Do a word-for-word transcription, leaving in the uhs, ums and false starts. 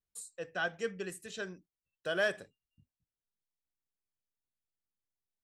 انت هتجيب بلاي ستيشن ثلاثة